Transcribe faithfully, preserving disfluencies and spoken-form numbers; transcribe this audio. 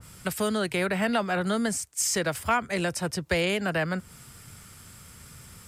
har fået noget gave. Det handler om, er der noget, man sætter frem eller tager tilbage, når det er, man...